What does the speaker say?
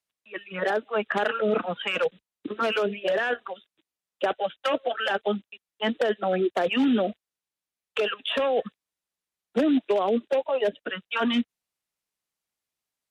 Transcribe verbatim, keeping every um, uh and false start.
y el liderazgo de Carlos Rosero, uno de los liderazgos que apostó por la constituyente del noventa y uno, que luchó junto a un poco de expresiones